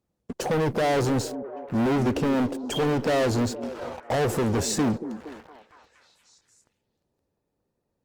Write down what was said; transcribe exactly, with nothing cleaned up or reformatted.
twenty thousandths, move the cam twenty thousandths off of the seat.